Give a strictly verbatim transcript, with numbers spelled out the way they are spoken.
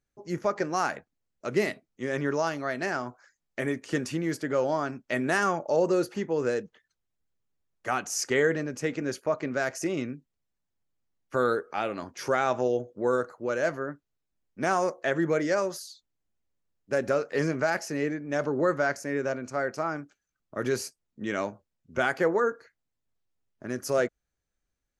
you fucking lied again, and you're lying right now, and it continues to go on. And now all those people that got scared into taking this fucking vaccine for, I don't know, travel, work, whatever, now everybody else that does isn't vaccinated, never were vaccinated that entire time, are just, you know, back at work. And it's like,